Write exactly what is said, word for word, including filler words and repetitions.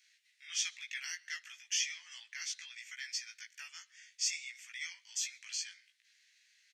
No s'aplicarà cap reducció en el cas que la diferència detectada sigui inferior al cinc per cent.